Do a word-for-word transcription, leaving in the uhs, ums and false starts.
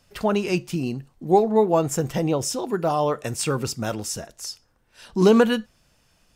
twenty eighteen World War One Centennial Silver Dollar and Service Medal Sets. Limited